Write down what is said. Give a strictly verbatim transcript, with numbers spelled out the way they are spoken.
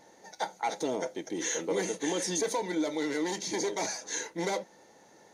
Attends, Pépé, c'est formule là, moi, oui, c'est pas.